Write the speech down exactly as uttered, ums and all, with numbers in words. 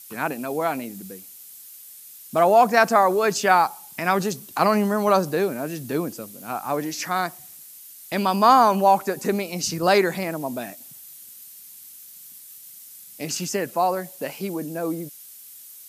I didn't know where I needed to be. But I walked out to our wood shop, and I was just, I don't even remember what I was doing. I was just doing something. I, I was just trying. And my mom walked up to me, and she laid her hand on my back. And she said, Father, that he would know you.